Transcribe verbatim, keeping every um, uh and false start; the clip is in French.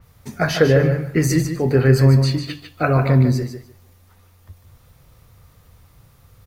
H L M hésite pour des raisons éthiques à l'organiser.